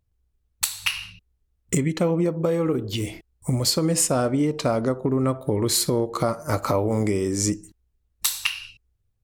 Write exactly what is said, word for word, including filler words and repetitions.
Ebitabo bya biology omusomesa abyetaaga ku lunaku olusooka akawungeezi.